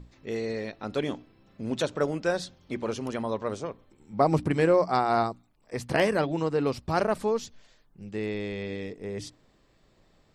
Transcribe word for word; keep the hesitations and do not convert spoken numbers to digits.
Eh, Antonio, muchas preguntas y por eso hemos llamado al profesor. Vamos primero a extraer alguno de los párrafos de... Eh,